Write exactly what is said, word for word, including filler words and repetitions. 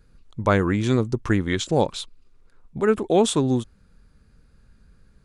by reason of the previous laws. But it will also lose